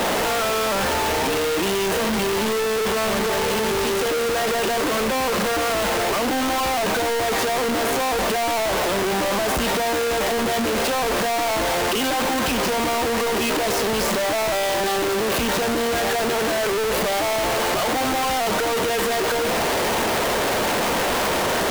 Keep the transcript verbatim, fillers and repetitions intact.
ila kukicha maugomvi kasusa, kukicha miakano na rufa, mambo mwaka ujaza